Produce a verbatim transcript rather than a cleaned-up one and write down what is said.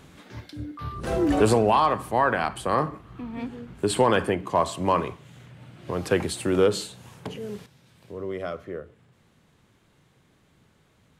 There's a lot of fart apps, huh? Mm-hmm. This one, I think, costs money. You want to take us through this? Sure. What do we have here?